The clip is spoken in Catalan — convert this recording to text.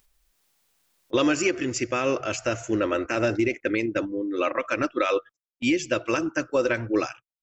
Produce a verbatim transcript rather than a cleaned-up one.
La masia principal està fonamentada directament damunt la roca natural i és de planta quadrangular.